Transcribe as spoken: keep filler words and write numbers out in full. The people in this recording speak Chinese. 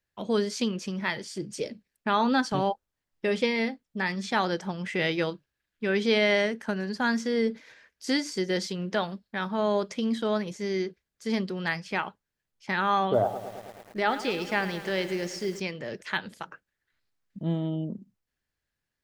或者是性侵害的事件，然后那时候有一些男校的同学有有一些可能算是支持的行动，然后听说你是之前读男校，想要了解一下你对这个事件的看法。嗯，